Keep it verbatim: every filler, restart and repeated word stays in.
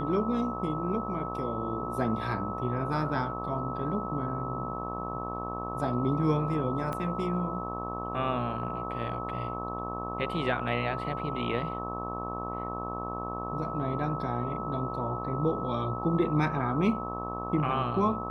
lúc ấy thì lúc mà kiểu rảnh hẳn thì là ra rạp, còn cái lúc mà rảnh bình thường thì ở nhà xem phim thôi. Ờ, ok ok. Thế thì dạo này đang xem phim gì đấy? Dạo này đang cái đang có cái bộ uh, Cung điện ma ám ấy, phim Hàn Quốc.